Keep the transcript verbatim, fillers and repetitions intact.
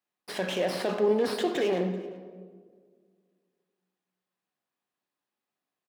Verkehrsverbundes Tuttlingen